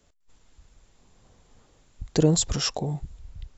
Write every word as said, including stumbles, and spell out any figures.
тренд с прыжком